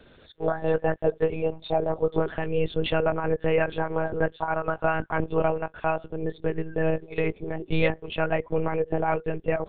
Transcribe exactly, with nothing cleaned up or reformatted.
ولا تدري إن شاء الله غدوة الخميس وإن شاء الله معنا يرجع مولد شهر رمضان عن دورة خاص بالنسبة للولايات المهدية، وإن شاء الله يكون معنا العودة نتاعو